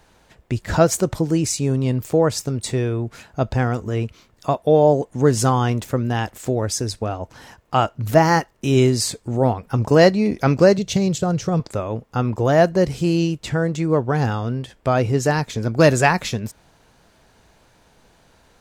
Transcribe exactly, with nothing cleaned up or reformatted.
because the police union forced them to, apparently, uh, all resigned from that force as well. Uh, that is wrong. I'm glad you, I'm glad you changed on Trump, though. I'm glad that he turned you around by his actions. I'm glad his actions.